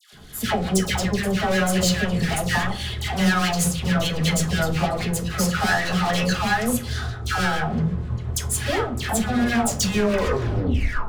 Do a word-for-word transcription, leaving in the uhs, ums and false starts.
I think, I think that's how we're always showing you guys that. And now I just, you know, maybe get to know how to postcard and holiday cards. Um, so yeah, that's what I'm about. Do you